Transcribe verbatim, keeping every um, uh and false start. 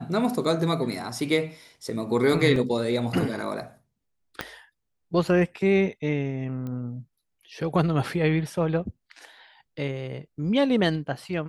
no hemos tocado el tema comida, así que se me ocurrió que lo Ujú. podríamos tocar ahora. Vos sabés que em, yo cuando me fui a vivir solo, eh, mi alimentación